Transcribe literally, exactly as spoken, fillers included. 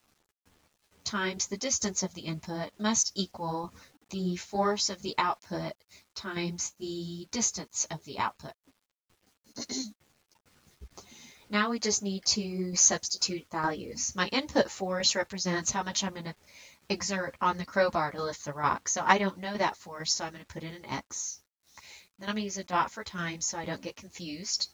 times the distance of the input must equal the force of the output times the distance of the output. Now we just need to substitute values. My input force represents how much I'm going to exert on the crowbar to lift the rock. So I don't know that force, so I'm going to put in an X. Then I'm going to use a dot for time so I don't get confused.